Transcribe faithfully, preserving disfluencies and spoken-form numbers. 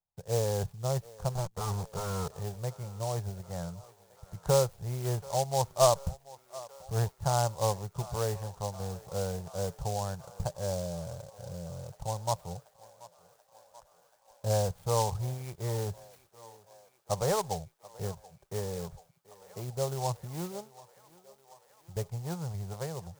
is noise coming, uh, is making noises again because he is almost up for his time of recuperation from his uh, uh, torn uh, uh, torn muscle. Uh, so he is available. If if A E W wants to use him, they can use him. He's available.